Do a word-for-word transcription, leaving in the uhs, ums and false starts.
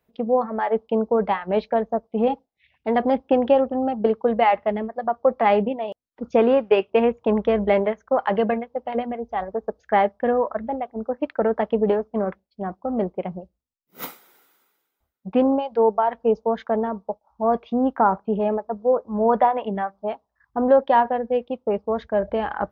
कि वो हमारे स्किन को डैमेज कर सकती है एंड अपने स्किन केयर रूटीन में बिल्कुल भी ऐड करना है, मतलब आपको ट्राई भी नहीं। तो चलिए देखते हैं स्किन केयर ब्लेंडर्स को। आगे बढ़ने से पहले मेरे चैनल को सब्सक्राइब करो और बेल आइकन को हिट करो ताकि वीडियोस की नोटिफिकेशन आपको मिलती रहे। दिन में दो बार फेस वॉश करना बहुत ही काफ़ी है, मतलब वो मोर देन इनफ है। हम लोग क्या करते हैं कि फेस वॉश करते हैं, अब